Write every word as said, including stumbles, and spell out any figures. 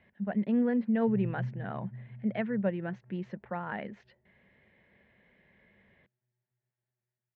But in England, nobody must know, and everybody must be surprised.